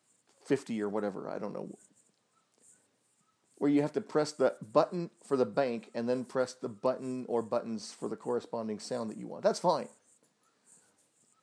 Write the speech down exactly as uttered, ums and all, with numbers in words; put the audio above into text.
fifty or whatever, I don't know, where you have to press the button for the bank and then press the button or buttons for the corresponding sound that you want. That's fine.